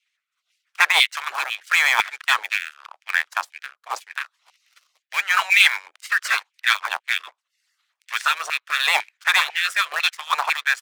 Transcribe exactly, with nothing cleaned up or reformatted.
캐디 전문하루 프리웨이와 함께합니다. 보내셨습니다. 고맙습니다. 문윤홍님 칠 층이라고 하셨고요. 구삼사팔 님 캐디 안녕하세요. 오늘도 좋은 하루 됐습니다.